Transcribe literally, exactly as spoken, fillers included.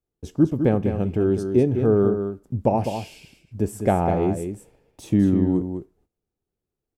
this group of bounty hunters in her Bosch disguise to